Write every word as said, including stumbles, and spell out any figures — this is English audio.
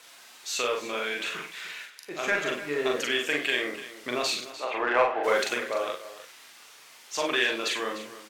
serve mode. It's and, tragic, and, yeah, and yeah. to be thinking, I mean, that's, that's a really helpful way to think about it. Somebody in this room